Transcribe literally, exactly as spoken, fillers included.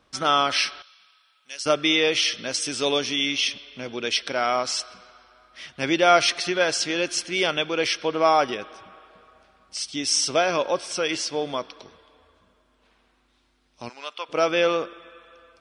znáš. Nezabiješ, nescizoložíš, nebudeš krást, nevydáš křivé svědectví a nebudeš podvádět. Cti svého otce i svou matku. A on mu na to pravil,